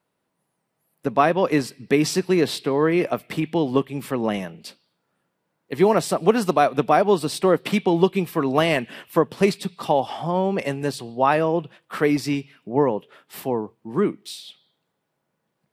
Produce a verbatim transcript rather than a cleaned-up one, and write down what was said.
The Bible is basically a story of people looking for land. If you want to, what is the Bible? The Bible is a story of people looking for land, for a place to call home in this wild, crazy world, for roots.